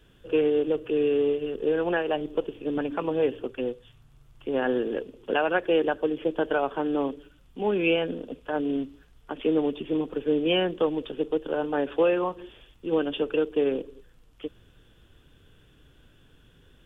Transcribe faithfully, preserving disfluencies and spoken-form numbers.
Que lo que una de las hipótesis que manejamos es eso, que, que al, la verdad que la policía está trabajando muy bien, están haciendo muchísimos procedimientos, muchos secuestros de armas de fuego, y bueno, yo creo que